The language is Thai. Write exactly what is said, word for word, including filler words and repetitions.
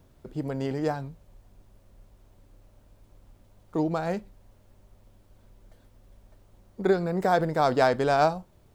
พิมณีหรือยังรู้ไหมเรื่องนั้นกลายเป็นข่าวใหญ่ไปแล้ว